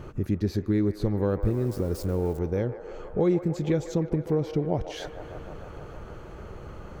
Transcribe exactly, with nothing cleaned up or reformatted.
If you disagree with some of our opinions, let us know over there, or you can suggest something for us to watch.